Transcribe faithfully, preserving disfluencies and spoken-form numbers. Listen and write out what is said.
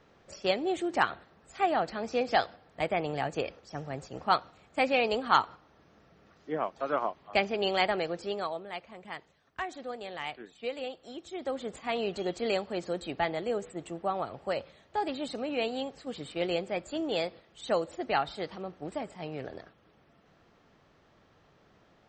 前秘书长蔡耀昌先生来带您了解相关情况。蔡先生您好。你好，大家好。感谢您来到美国之音啊，我们来看看二十多年来，学联一致都是参与这个支联会所举办的六四烛光晚会，到底是什么原因促使学联在今年首次表示他们不再参与了呢？